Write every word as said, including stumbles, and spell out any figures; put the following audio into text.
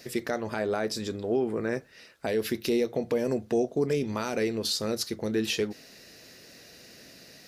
ficar no highlights de novo, né? Aí eu fiquei acompanhando um pouco o Neymar aí no Santos, que quando ele chegou